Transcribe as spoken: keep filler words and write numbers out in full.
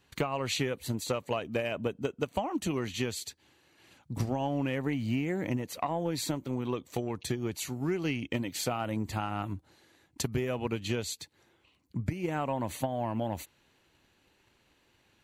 scholarships and stuff like that. But the, the farm tour is just grown every year, and it's always something we look forward to. It's really an exciting time to be able to just be out on a farm, on a